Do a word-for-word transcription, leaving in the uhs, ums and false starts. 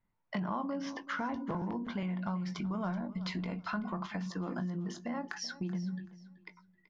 In August, Pride Bowl played at Augusty Villa, a two-day punk rock festival in Lindesberg, Sweden.